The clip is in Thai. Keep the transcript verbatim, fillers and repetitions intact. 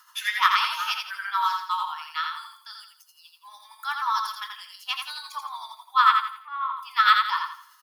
อยากให้เห็นมึงนอนต่อยนะมึงตื่นกี่โมงมึงก็นอนจนมันเหลือแค่ครึ่งชั่วโมงทุกวันทุกรอบที่นัดอ่ะ